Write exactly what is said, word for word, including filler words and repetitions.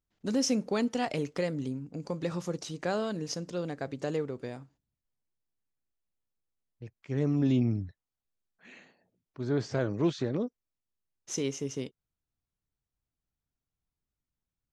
¿Dónde se encuentra el Kremlin, un complejo fortificado en el centro de una capital europea? El Kremlin. Pues debe estar en Rusia, ¿no? Sí, sí, sí.